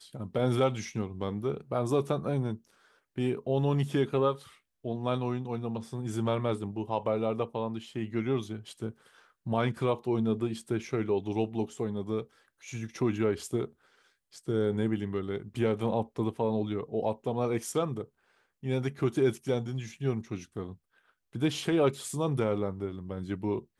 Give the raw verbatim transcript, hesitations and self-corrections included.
Yani benzer düşünüyorum ben de. Ben zaten aynen bir on on ikiye kadar online oyun oynamasına izin vermezdim. Bu haberlerde falan da şey görüyoruz ya, işte Minecraft oynadı, işte şöyle oldu, Roblox oynadı, küçücük çocuğa işte işte ne bileyim böyle bir yerden atladı falan oluyor. O atlamalar ekstrem de yine de kötü etkilendiğini düşünüyorum çocukların. Bir de şey açısından değerlendirelim bence bu.